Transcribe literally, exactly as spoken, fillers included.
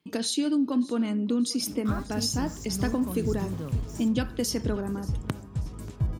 l'aplicació d'un component d'un sistema passat està configurat, en lloc de ser programat.